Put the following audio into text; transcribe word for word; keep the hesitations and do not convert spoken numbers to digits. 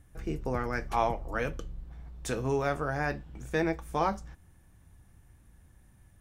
People are like, "I'll rip to whoever had Fennec Fox."